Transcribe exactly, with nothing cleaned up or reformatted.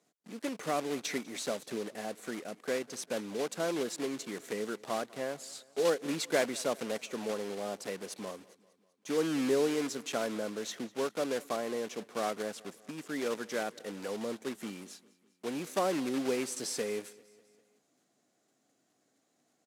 You can probably treat yourself to an ad-free upgrade to spend more time listening to your favorite podcasts, or at least grab yourself an extra morning latte this month. Join millions of Chime members who work on their financial progress with fee-free overdraft and no monthly fees. When you find new ways to save,